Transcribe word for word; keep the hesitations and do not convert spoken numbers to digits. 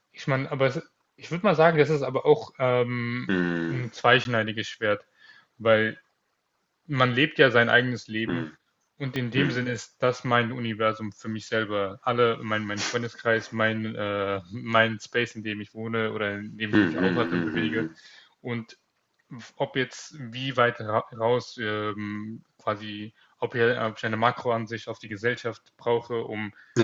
Ich meine, aber es, ich würde mal sagen, das ist aber auch ähm, Hm, ein zweischneidiges Schwert, weil man lebt ja sein eigenes Leben hm, und in dem hm, Sinn ist das mein Universum für mich selber. Alle, mein, mein Freundeskreis, mein, äh, mein Space, in dem ich wohne oder in dem ich hm, mich hm, aufhalte und hm, hm, bewege. hm. Und ob jetzt wie weit ra raus ähm, quasi, ob ich, ob ich eine Makroansicht auf die Gesellschaft brauche, um